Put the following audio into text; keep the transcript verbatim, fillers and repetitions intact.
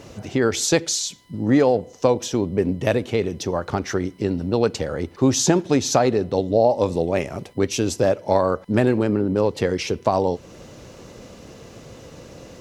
Here are six real folks who have been dedicated to our country in the military who simply cited the law of the land, which is that our men and women in the military should follow